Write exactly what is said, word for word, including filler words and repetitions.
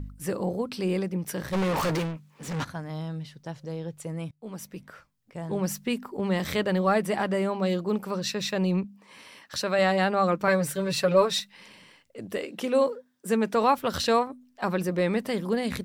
זה הורות לילד עם צרכים מיוחדים. זה מחנה משותף די רציני. הוא מספיק. כן. הוא מספיק, הוא מאחד, אני רואה את זה עד היום, הארגון כבר שש שנים, עכשיו היה ינואר אלפיים עשרים ושלוש, כאילו, זה מטורף לחשוב, אבל זה באמת הארגון היחיד